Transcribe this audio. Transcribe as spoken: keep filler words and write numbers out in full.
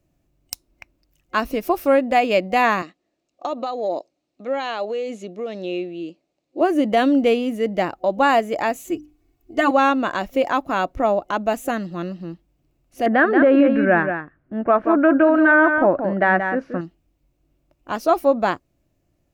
Afe foforɔ da yɛ da a ɔba wɔ bere a woezi bere nya awie. Wodzi dɛm da yi dze da Ɔbɔadze ase da a wama afe akɔ aprɔw abasan hɔn ho. Sɛ dɛm da yi dur a, nkorɔfo dodow nara kɔ ndaase som. Asɔfo ba